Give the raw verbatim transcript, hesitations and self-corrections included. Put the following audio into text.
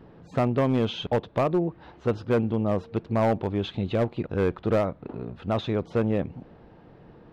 Sandomierz odpadł ze względu na zbyt małą powierzchnię działki, która w naszej ocenie